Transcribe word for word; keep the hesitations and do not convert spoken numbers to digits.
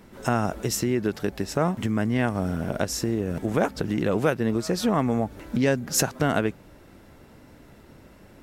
a essayé de traiter ça d'une manière assez ouverte. Il a ouvert des négociations à un moment. Il y a certains avec